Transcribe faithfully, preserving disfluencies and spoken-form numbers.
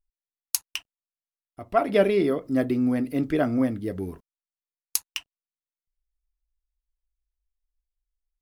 Apar gi ariyo nyadi ng'wen en piero ang'wen gi aboro.